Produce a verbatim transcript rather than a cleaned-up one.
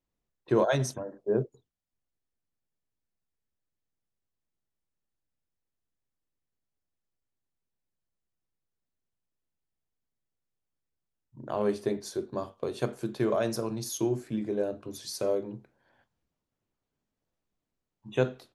T O eins meinst du jetzt? Aber ich denke, es wird machbar. Ich habe für T O eins auch nicht so viel gelernt, muss ich sagen. Ich hatte